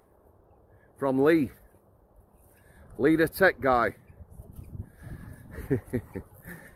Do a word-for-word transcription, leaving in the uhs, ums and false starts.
from Lee. Lee the tech guy.